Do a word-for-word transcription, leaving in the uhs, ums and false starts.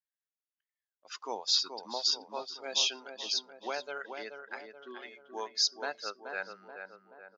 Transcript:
Of course, the most important question is whether it actually works better than